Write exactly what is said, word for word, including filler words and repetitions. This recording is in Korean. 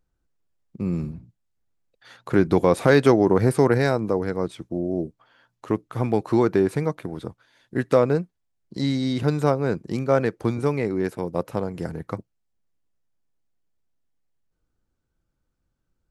음. 그래, 너가 사회적으로 해소를 해야 한다고 해가지고 그렇게 한번 그거에 대해 생각해 보자. 일단은 이 현상은 인간의 본성에 의해서 나타난 게 아닐까?